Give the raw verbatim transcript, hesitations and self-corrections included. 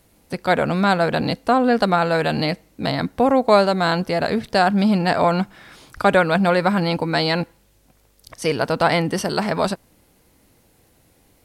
kadonnut. Mä en löydä niitä tallilta, mä en löydä niitä meidän porukoilta, mä en tiedä yhtään, mihin ne on kadonnut. Että ne oli vähän niin kuin meidän sillä tota, entisellä hevosella.